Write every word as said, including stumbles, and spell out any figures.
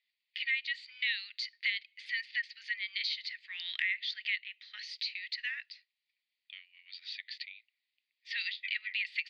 Can I just note that since this was an initiative roll, I actually get a plus two to that? Oh, it was a sixteen. So it, it would be a sixteen.